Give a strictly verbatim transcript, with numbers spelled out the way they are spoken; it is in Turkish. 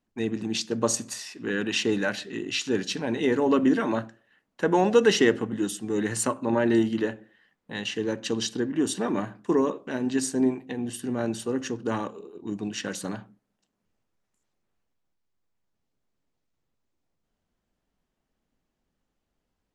Ne bileyim işte basit böyle şeyler, e, işler için hani eğri olabilir ama tabii onda da şey yapabiliyorsun böyle hesaplamayla ilgili e, şeyler çalıştırabiliyorsun ama Pro bence senin endüstri mühendisi olarak çok daha uygun düşer sana.